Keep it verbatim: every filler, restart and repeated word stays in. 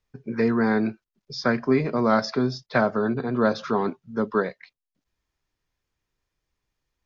They ran Cycli Alaska's tavern and restaurant The Brick.